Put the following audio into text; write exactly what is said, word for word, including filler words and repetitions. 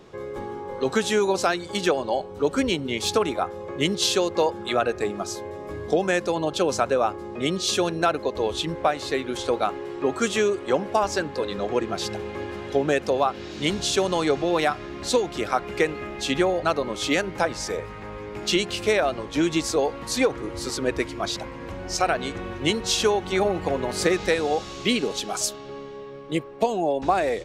ろくじゅうごさい以上のろくにんにひとりが認知症と言われています。公明党の調査では、認知症になることを心配している人が ろくじゅうよんパーセント に上りました。公明党は認知症の予防や早期発見・治療などの支援体制、地域ケアの充実を強く進めてきました。さらに認知症基本法の制定をリードします。日本を前へ。